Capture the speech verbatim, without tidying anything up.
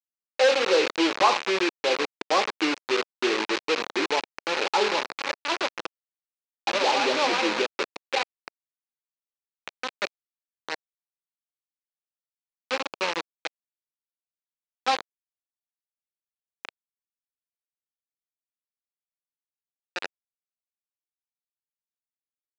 Anyway, we walk through these levels. We want to do this here with them. We want to know. I want to know. I know I want to do this.